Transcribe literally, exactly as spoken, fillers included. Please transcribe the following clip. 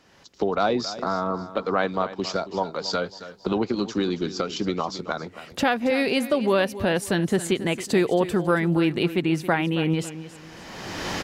four days, um, but the rain might push that longer. So, but the wicket looks really good, so it should be nice for batting. Trav, who is the worst person to sit next to or to room with if it is rainy and you...